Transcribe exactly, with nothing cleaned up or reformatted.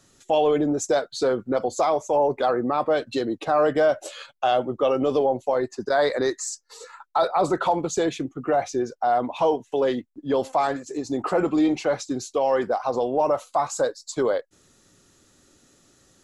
following in the steps of Neville Southall, Gary Mabbutt, Jamie Carragher. Uh, we've got another one for you today, and it's, as the conversation progresses, um, hopefully you'll find it's, it's an incredibly interesting story that has a lot of facets to it.